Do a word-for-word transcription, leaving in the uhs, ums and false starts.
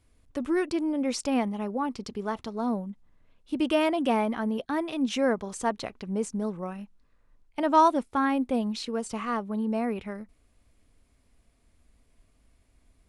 The brute didn't understand that I wanted to be left alone. He began again on the unendurable subject of Miss Milroy, and of all the fine things she was to have when he married her.